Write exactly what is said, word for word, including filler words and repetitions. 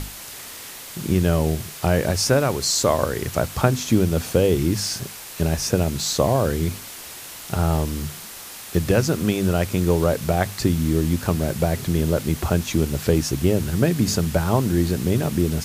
you know, I, I said I was sorry. If I punched you in the face and I said I'm sorry, um, it doesn't mean that I can go right back to you or you come right back to me and let me punch you in the face again. There may be some boundaries. It may not be in a